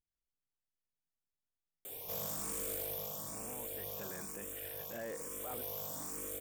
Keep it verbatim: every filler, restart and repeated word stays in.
Oh, qué excelente. Eh, hab-